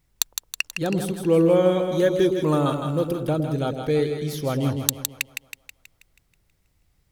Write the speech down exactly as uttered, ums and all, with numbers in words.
Yam suk lolo ia be kula Notre Dame de la Paix i soignant.